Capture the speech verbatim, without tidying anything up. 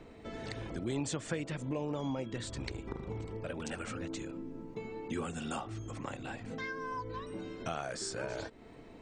The winds of fate have blown on my destiny, but I will never forget you. You are the love of my life. Ah, sir.